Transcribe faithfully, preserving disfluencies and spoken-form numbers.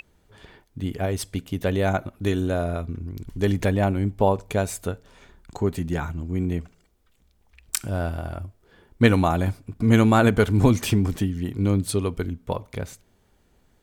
di iSpeak Italiano, del, dell'italiano in podcast quotidiano, quindi uh, meno male, meno male per molti motivi, non solo per il podcast.